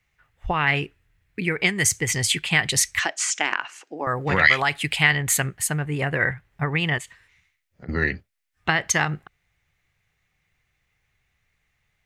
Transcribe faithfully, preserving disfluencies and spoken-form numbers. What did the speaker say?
why you're in this business. You can't just cut staff or whatever, right. like you can in some, some of the other arenas. Agreed. But um,